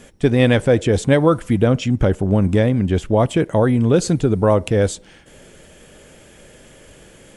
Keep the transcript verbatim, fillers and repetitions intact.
to the N F H S Network. If you don't, you can pay for one game and just watch it, or you can listen to the broadcast